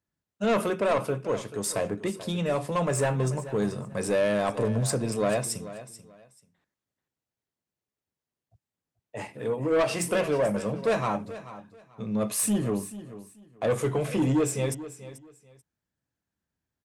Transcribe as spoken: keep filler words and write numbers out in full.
Não, eu falei pra ela, falei, poxa, que eu saiba é Pequim, né? Ela falou, não, mas é a mesma coisa. Mas é a pronúncia deles lá é assim. É, eu, eu achei estranho, falei, ué, mas eu não tô errado. Não é possível. Aí eu fui conferir, assim, aí